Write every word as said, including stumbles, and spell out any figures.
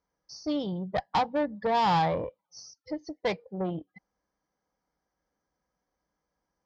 See, the other guy specifically